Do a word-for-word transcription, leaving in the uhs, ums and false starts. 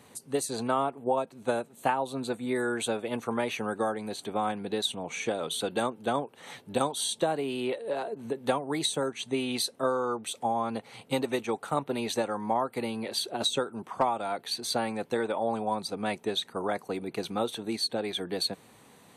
This is not what the thousands of years of information regarding this divine medicinal shows. So don't don't don't study, uh, the, don't research these herbs on individual companies that are marketing a, a certain products, saying that they're the only ones that make this correctly, because most of these studies are disinformation.